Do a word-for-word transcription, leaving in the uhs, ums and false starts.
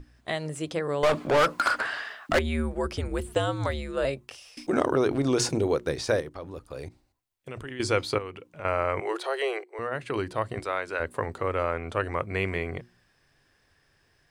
And the Z K Rollup work, are you working with them? Are you like... We're not really... We listen to what they say publicly. In a previous episode, uh, we were talking... We were actually talking to Isaac from Coda and talking about naming.